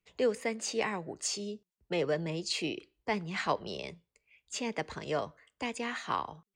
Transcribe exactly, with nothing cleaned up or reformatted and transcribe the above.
六三七二五七美文美曲伴你好眠。亲爱的朋友，大家好，